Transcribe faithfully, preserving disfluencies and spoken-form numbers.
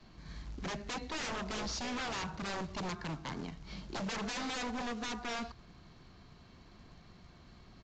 Respecto a lo que han sido las tres últimas campañas. Y por darle algunos datos